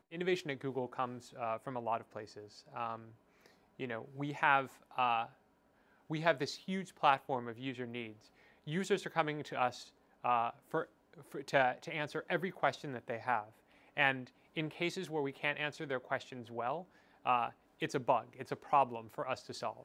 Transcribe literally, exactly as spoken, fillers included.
innovation at Google comes uh, from a lot of places. Um, you know, we have uh, we have this huge platform of user needs. Users are coming to us uh, for, for to to answer every question that they have, and in cases where we can't answer their questions well, uh, it's a bug, it's a problem for us to solve.